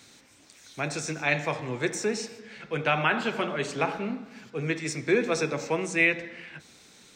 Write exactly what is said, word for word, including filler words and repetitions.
Manche sind einfach nur witzig. Und da manche von euch lachen und mit diesem Bild, was ihr davon seht,